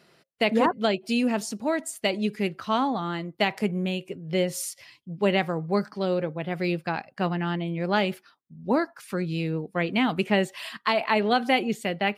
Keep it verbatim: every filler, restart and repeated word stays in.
that could yep. like, do you have supports that you could call on that could make this, whatever workload or whatever you've got going on in your life work for you right now? Because I, I love that you said that,